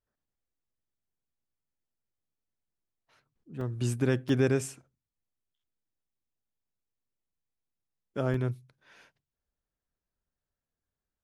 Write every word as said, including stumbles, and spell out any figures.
Hocam biz direkt gideriz. Aynen.